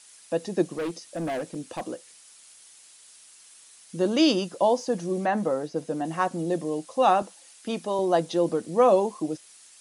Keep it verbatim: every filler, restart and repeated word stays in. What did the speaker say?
but to the great American public. The League also drew members of the Manhattan Liberal Club, people like Gilbert Rowe, who was